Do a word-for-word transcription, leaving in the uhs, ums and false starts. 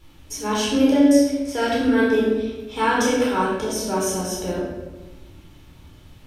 des Waschmittels sollte man den Härtegrad des Wassers beobachten.